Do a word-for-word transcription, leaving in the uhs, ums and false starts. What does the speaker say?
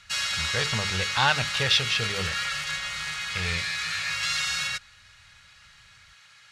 אוקיי? זאת אומרת, לאן הקשב שלי הולך.